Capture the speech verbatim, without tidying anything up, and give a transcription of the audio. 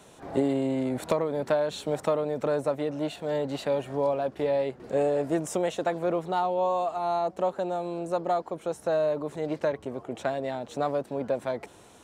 I w Toruniu też, my w Toruniu trochę zawiedliśmy, dzisiaj już było lepiej, yy, więc w sumie się tak wyrównało, a trochę nam zabrakło przez te głównie literki wykluczenia, czy nawet mój defekt.